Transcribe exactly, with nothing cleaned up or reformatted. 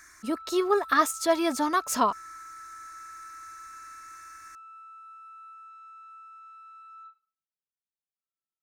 यो केवल आश्चर्यजनक छ!